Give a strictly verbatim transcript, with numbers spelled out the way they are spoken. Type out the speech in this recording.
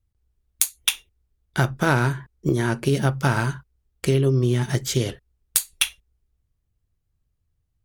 Apar nyar ki apar kelo mia acel.